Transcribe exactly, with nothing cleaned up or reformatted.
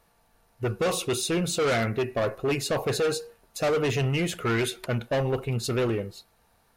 The bus was soon surrounded by police officers, television news crews and onlooking civilians.